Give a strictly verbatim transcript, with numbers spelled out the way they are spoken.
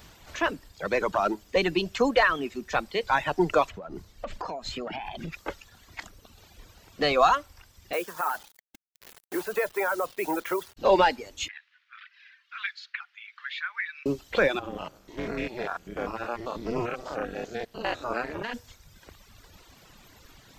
Trump? I beg your pardon? They'd have been two down if you trumped it. I hadn't got one. Of course you had. There you are. Eight of hearts. You suggesting I'm not speaking the truth? Oh, my dear chap. Let's cut the English, shall we, and play another.